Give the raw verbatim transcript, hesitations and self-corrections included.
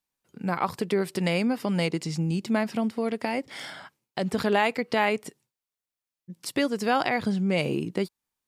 naar achter durf te nemen van nee, dit is niet mijn verantwoordelijkheid. En tegelijkertijd speelt het wel ergens mee. Dat